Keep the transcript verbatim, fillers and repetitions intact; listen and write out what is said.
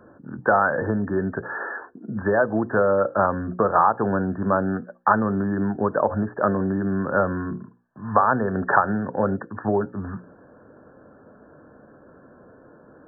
dahingehend sehr gute ähm, Beratungen, die man anonym und auch nicht anonym ähm, wahrnehmen kann und wo